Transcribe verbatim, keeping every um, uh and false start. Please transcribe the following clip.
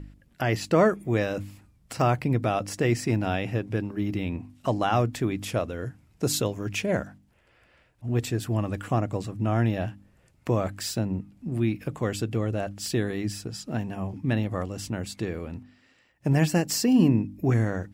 I start with talking about Stacy and I had been reading aloud to each other The Silver Chair, which is one of the Chronicles of Narnia books. And we, of course, adore that series, as I know many of our listeners do. And, and there's that scene where